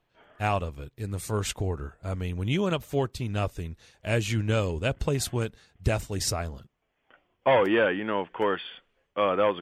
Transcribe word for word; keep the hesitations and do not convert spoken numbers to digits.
out of it in the first quarter. I mean, when you went up fourteen nothing, as you know, that place went deathly silent. Oh, yeah. You know, of course, uh, that was